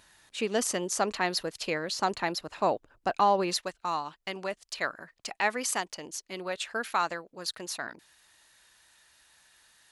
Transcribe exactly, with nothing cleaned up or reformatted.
She listened, sometimes with tears, sometimes with hope, but always with awe and with terror, to every sentence in which her father was concerned.